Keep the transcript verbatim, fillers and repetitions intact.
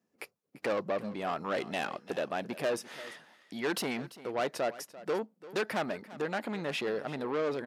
go above and beyond right now at the deadline, because your team, the White Sox, they're coming. They're not coming this year. I mean, the Royals are